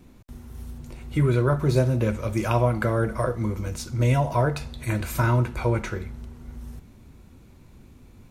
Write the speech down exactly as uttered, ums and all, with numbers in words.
He was a representative of the avant-garde art movements Mail Art and Found Poetry.